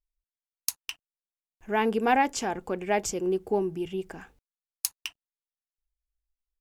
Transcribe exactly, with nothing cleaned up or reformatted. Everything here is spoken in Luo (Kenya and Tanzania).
Rangi marachar kod rateng' ni kuom birika.